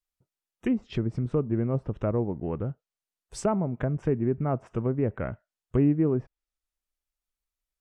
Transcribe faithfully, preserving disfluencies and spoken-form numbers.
тысяча восемьсот девяносто второго года, в самом конце девятнадцатого века, появилась